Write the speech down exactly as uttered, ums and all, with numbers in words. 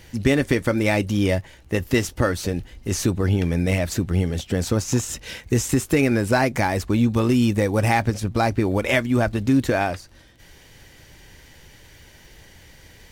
benefit from the idea that this person is superhuman. They have superhuman strength. So it's this, it's this thing in the zeitgeist where you believe that what happens to black people, whatever you have to do to us,